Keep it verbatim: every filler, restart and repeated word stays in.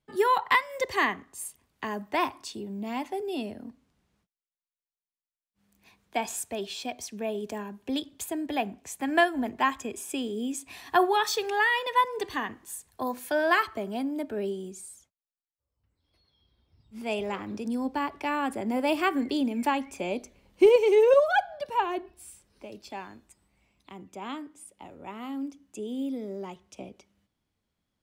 Your underpants. I'll bet you never knew. The spaceship's radar bleeps and blinks the moment that it sees a washing line of underpants all flapping in the breeze. They land in your back garden, though they haven't been invited. Underpants, they chant, and dance around delighted.